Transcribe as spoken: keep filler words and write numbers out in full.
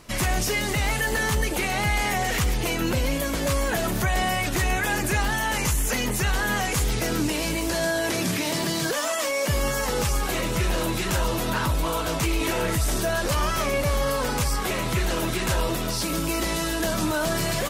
다시 내려놓는 게 이미 넌 너랑 pray paradise in dice 은밀히 너를 끄는 lighthouse. Yeah, you know, you know, I wanna be yours. The lighthouse. Yeah, you know, you know, 신기루 너머에